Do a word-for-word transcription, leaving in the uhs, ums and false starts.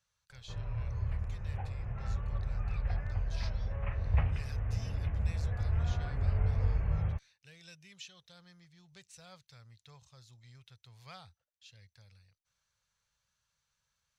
כאשר הורים גנטיים בזוגות להט"בים דרשו להתיר את בני זוגם לשעבר מההורות לילדים שאותם הם הביאו בצוותא מתוך הזוגיות הטובה שהייתה להם.